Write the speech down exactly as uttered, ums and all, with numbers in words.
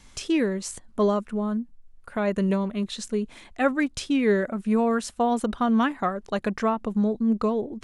"Tears, beloved one," cried the gnome anxiously. "Every tear of yours falls upon my heart like a drop of molten gold.